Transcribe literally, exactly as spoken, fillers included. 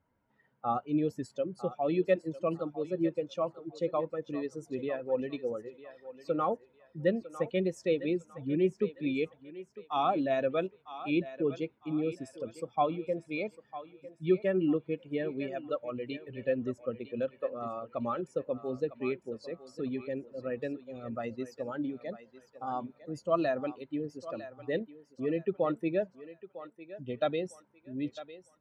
uh, in your system. So how you can install Composer, you can check check out my previous video. I have already covered it. So now then second step is you need to create a Laravel eight project in your system. So how you can create, you can look it here. We have the already written this particular uh, command. So Composer create project. So you can write in uh, by this command you can um, install Laravel eight in your system. Then you need to configure database, which